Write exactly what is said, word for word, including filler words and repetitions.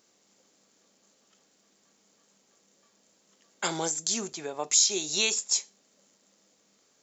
а мозги у тебя вообще есть